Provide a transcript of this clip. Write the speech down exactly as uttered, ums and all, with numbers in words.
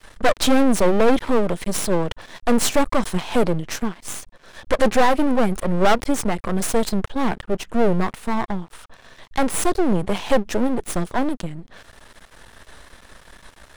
But Gianzo laid hold of his sword, and struck off a head in a trice. But the dragon went and rubbed his neck on a certain plant which grew not far off, and suddenly the head joined itself on again.